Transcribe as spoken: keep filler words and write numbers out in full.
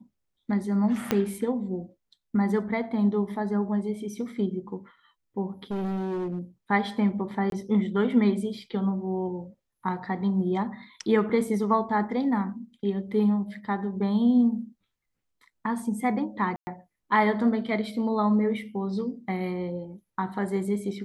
mas eu não sei se eu vou. Mas eu pretendo fazer algum exercício físico, porque faz tempo, faz uns dois meses que eu não vou à academia e eu preciso voltar a treinar. E eu tenho ficado bem, assim, sedentária. Aí eu também quero estimular o meu esposo, eh, a fazer exercício